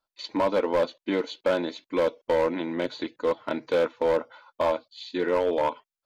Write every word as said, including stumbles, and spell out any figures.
His mother was pure Spanish blood born in Mexico and therefore a Cirola.